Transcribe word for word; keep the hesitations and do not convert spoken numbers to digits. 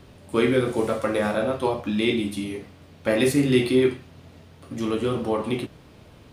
कोई भी अगर कोटा पढ़ने आ रहा है ना तो आप ले लीजिए, पहले से ही लेके जूलॉजी और बॉटनी की